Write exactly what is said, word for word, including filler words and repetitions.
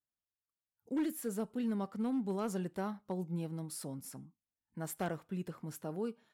Улица за пыльным окном была залита полдневным солнцем. На старых плитах мостовой